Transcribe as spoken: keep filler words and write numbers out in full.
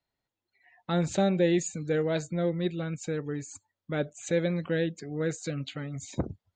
On Sundays there was no Midland service, but seven Great Western trains.